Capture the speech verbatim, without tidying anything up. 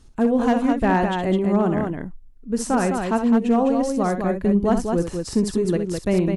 I will have your badge and your honor. Besides, having the jolliest lark I've been blessed with since we licked Spain.